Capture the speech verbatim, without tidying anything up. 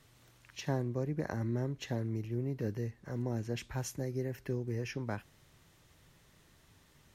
چند باری به عمم چند میلیونی داده اما ازش پس نگرفته و بهشون بخ